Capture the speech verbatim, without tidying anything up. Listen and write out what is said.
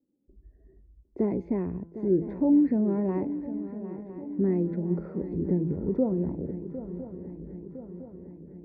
在下自冲绳而来，卖一种可疑的油状药物。